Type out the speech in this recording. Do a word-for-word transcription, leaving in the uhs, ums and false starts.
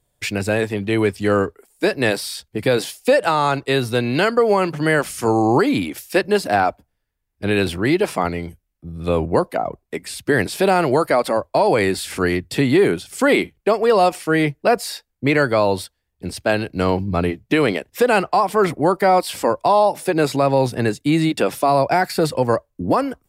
has anything to do with your fitness, because FitOn is the number one premier free fitness app, and it is redefining the workout experience. FitOn workouts are always free to use. Free. Don't we love free? Let's meet our goals and spend no money doing it. FitOn offers workouts for all fitness levels and is easy to follow. Access over one